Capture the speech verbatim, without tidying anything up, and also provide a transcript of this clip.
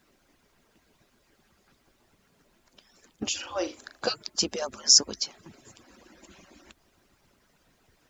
джой как тебя вызвать